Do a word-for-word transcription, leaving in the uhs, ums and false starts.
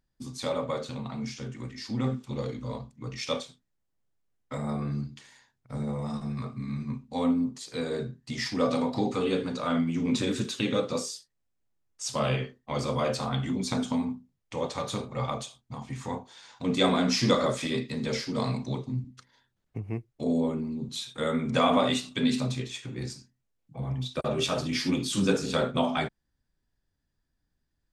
Sozialarbeiterin angestellt über die Schule oder über, über die Stadt. Ähm, ähm, und äh, die Schule hat aber kooperiert mit einem Jugendhilfeträger, das zwei Häuser weiter ein Jugendzentrum dort hatte oder hat nach wie vor. Und die haben ein Schülercafé in der Schule angeboten. Mhm. Und ähm, da war ich, bin ich dann tätig gewesen. Und dadurch hatte die Schule zusätzlich halt noch ein